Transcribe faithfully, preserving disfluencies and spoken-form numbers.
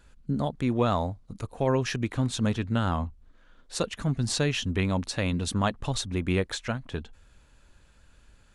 not be well that the quarrel should be consummated now, such compensation being obtained as might possibly be extracted.